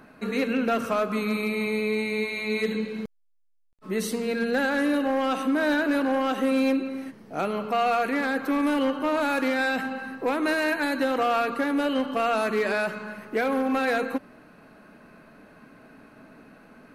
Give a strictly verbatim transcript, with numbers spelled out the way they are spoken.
لخبير بسم الله الرحمن الرحيم القارعة ما القارعة وما أدراك ما القارعة يوم يكون